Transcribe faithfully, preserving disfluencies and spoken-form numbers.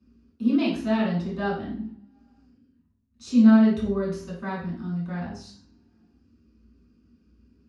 He makes that into dubbin'. She nodded towards the fragment on the grass.